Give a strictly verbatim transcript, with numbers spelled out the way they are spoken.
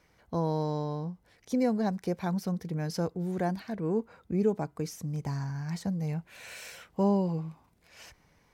어, 김희영과 함께 방송 들으면서 우울한 하루 위로받고 있습니다 하셨네요. 오,